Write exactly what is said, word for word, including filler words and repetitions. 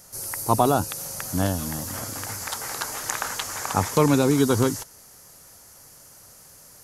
Παπαλά. Ναι, ναι, ναι. Αυτό με τα βγήκε το χιόνι.